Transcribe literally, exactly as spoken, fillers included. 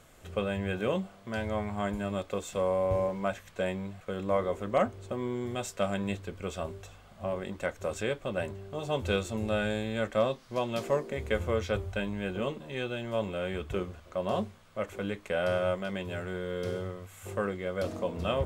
På den videoen, med en gang han er nødt til å merke den for laget for barn, så mister han nitti prosent av inntekten sin på den. Og samtidig som det gjør til at vanlige folk ikke får sett den videoen i den vanlige YouTube-kanalen. I hvert fall ikke med mindre du følger vedkommende.